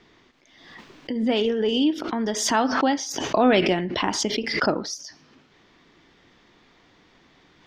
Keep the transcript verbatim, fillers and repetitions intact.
They live on the southwest Oregon Pacific Coast.